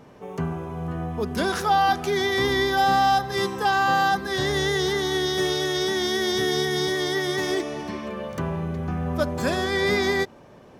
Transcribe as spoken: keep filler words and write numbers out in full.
ותחכי עמיתני ותהי